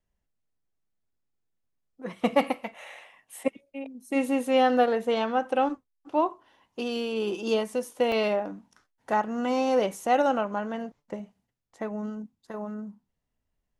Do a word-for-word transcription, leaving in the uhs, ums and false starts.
Sí, sí, sí, sí, ándale, se llama trompo y y es, este, carne de cerdo normalmente, según según